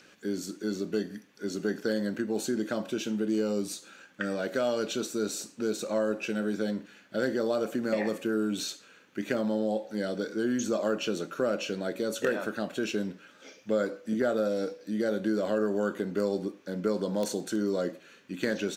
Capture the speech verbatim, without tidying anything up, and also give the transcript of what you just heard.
is is a big is a big thing, and people see the competition videos and they're like, oh, it's just this this arch and everything. I think a lot of female yeah. lifters become, you know, they, they use the arch as a crutch, and like that's great yeah. for competition, but you gotta you gotta do the harder work and build and build the muscle too. Like you can't just